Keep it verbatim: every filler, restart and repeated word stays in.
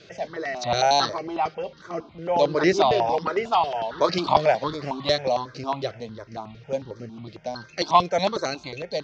แชมป์ไปแล้วแต่พอมีแล้วปุ๊บเขาลงมาที่สองลงมาที่สองก็คิงคองแหละเพราะคิงคองแย่งร้องคิงคองอยากเด่นอยากดังเพื่อนผมเป็นมือกีตาร์ไอ้คองตอนนั้นประสานเสียงไม่เป็น